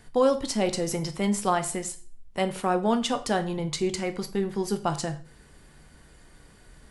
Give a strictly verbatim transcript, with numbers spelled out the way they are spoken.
Boil potatoes into thin slices, then fry one chopped onion in two tablespoonfuls of butter.